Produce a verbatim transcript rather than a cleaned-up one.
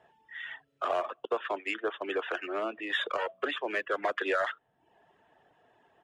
a toda a família, a família Fernandes, a, principalmente a matriarca,